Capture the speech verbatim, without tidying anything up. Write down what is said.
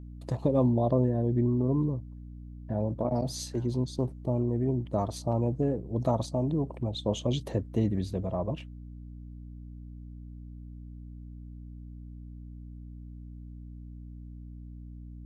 Muhtemelen vardı yani bilmiyorum da. Yani bayağı sekizinci sınıftan ne bileyim dershanede o dershanede yoktu mesela. O sadece TED'deydi bizle beraber.